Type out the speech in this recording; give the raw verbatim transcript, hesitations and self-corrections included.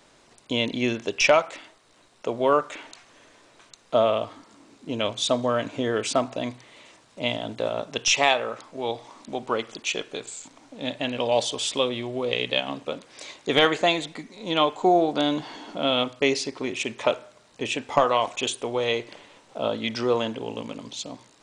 in either the chuck, the work, uh, you know, somewhere in here or something, and uh, the chatter will will break the chip, if, and it'll also slow you way down. But if everything's, you know, cool, then uh, basically it should cut, it should part off just the way uh, you drill into aluminum. So.